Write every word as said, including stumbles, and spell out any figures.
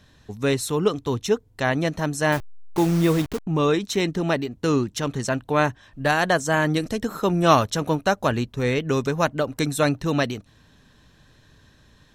về số lượng tổ chức, cá nhân tham gia cùng nhiều hình thức mới trên thương mại điện tử trong thời gian qua đã đặt ra những thách thức không nhỏ trong công tác quản lý thuế đối với hoạt động kinh doanh thương mại điện tử.